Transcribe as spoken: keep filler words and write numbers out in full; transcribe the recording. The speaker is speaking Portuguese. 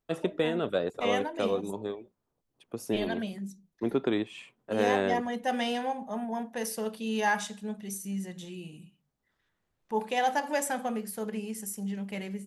Mas que pena, velho, se ela, Pena que ela mesmo, morreu. Tipo pena assim, mesmo. muito triste. E a minha É, mãe também é uma, uma pessoa que acha que não precisa de. Porque ela tá conversando comigo sobre isso, assim, de não querer